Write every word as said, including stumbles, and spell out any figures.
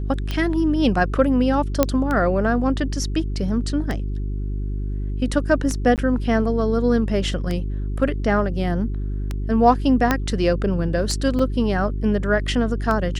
What can he mean by putting me off till tomorrow when I wanted to speak to him tonight? He took up his bedroom candle a little impatiently, put it down again, and walking back to the open window, stood looking out in the direction of the cottage